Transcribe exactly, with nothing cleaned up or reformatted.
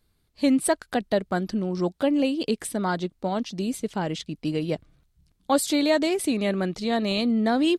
ਹਿੰਸਕ ਕੱਟਰਪੰਥ ਨੂੰ ਰੋਕਣ ਲਈ ਇੱਕ ਸਮਾਜਿਕ ਪਹੁੰਚ ਦੀ ਸਿਫਾਰਿਸ਼ ਕੀਤੀ ਗਈ ਹੈ। ਆਸਟ੍ਰੇਲੀਆ ਦੇ ਸੀਨੀਅਰ ਮੰਤਰੀਆਂ ਨੇ ਨਵੀਂ